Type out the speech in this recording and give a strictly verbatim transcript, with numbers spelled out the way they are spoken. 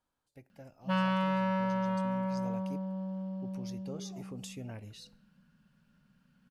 Respecte als altres inclosos els membres de l'equip, opositors i funcionaris.